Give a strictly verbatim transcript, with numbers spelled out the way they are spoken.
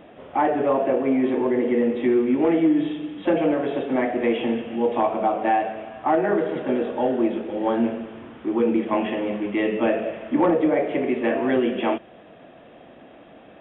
I developed that we use that we're going to get into. You want to use central nervous system activation. We'll talk about that. Our nervous system is always on. We wouldn't be functioning if we did, but you want to do activities that really jump